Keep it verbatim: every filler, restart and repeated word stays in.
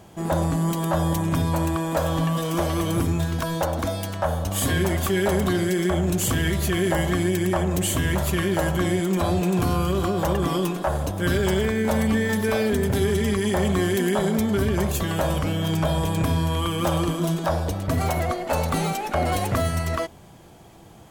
Şekerim, şekerim, şekerim aman, evli de değilim, bekarım aman.